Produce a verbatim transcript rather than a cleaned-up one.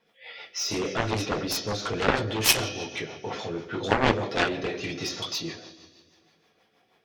C'est un des établissements scolaires de Sherbrooke offrant le plus grand éventail d'activités sportives.